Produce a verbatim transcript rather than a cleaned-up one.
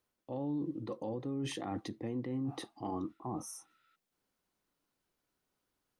All the others are dependent on us.